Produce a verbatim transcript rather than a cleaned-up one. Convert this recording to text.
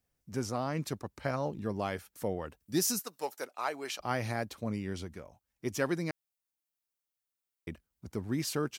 designed to propel your life forward. This is the book that I wish I had twenty years ago. It's everything I need with the research,